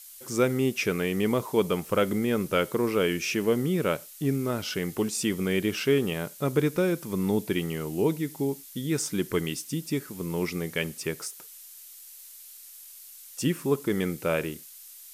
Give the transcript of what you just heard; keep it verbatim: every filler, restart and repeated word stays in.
замеченные мимоходом фрагменты окружающего мира и наши импульсивные решения обретают внутреннюю логику, если поместить их в нужный контекст. Тифлокомментарий.